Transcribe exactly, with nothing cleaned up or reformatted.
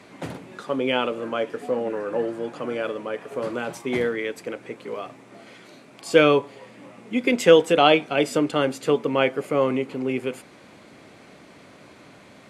coming out of the microphone or an oval coming out of the microphone, that's the area it's going to pick you up. So you can tilt it. I, I sometimes tilt the microphone. You can leave it